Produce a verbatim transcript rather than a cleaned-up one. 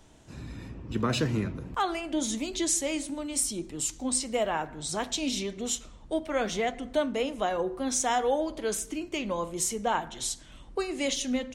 de baixa renda. Além dos vinte e seis municípios considerados atingidos, o projeto também vai alcançar outras trinta e nove cidades. O investimento